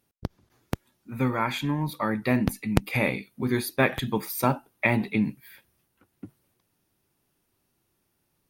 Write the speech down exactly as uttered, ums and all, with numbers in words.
The rationals are dense in "K" with respect to both sup and inf.